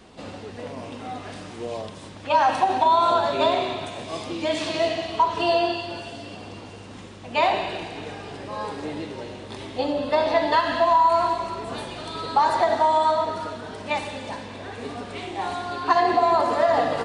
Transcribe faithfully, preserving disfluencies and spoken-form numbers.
Yeah, football again. Just here, hockey. Again. Invention netball, basketball. Yes, handball. Good.